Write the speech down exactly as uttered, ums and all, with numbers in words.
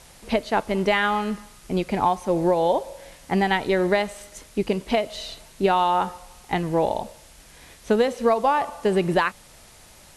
pitch up and down, and you can also roll. And then at your wrist, you can pitch, yaw, and roll. So this robot does exactly